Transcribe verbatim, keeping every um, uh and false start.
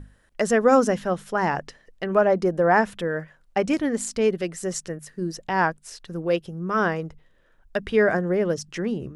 As I rose, I fell flat, and what I did thereafter, I did in a state of existence whose acts, to the waking mind, appear unreal as dreams.